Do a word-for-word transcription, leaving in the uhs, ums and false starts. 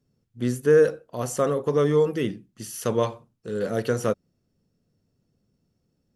Bizde hastane o kadar yoğun değil. Biz sabah e, erken saat